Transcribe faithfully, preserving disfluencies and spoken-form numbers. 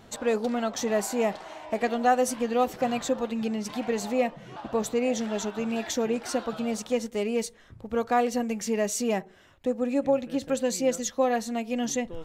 Προηγούμενο οξυρασία, εκατοντάδες συγκεντρώθηκαν έξω από την κινέζικη πρεσβεία, υποστηρίζοντας ότι είναι οι εξορίξεις από κινέζικες εταιρείες που προκάλεσαν την ξηρασία. Το Υπουργείο Πολιτικής Προστασίας της χώρας ανακοίνωσε